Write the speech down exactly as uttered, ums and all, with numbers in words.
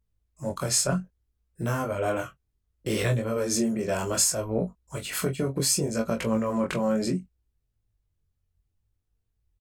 Mukasa n'abalala era ne babazimbira amasabo mu kifo ky'okusinza Katonda Omutonzi